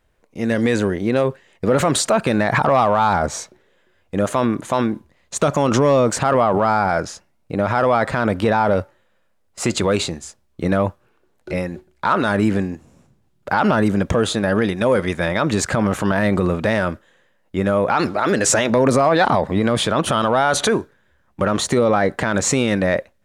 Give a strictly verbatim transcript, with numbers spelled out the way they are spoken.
in their misery, you know. But if I'm stuck in that, how do I rise? You know, if I'm if I'm stuck on drugs, how do I rise? You know, how do I kind of get out of situations, you know? And I'm not even I'm not even the person that really know everything. I'm just coming from an angle of, damn, you know, I'm I'm in the same boat as all y'all. You know, shit, I'm trying to rise too. But I'm still like kind of seeing that